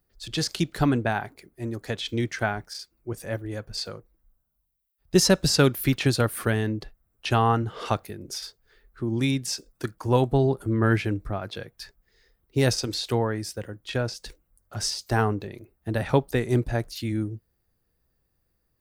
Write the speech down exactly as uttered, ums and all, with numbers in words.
So just keep coming back and you'll catch new tracks with every episode. This episode features our friend John Huckins, who leads the Global Immersion Project. He has some stories that are just astounding, and I hope they impact you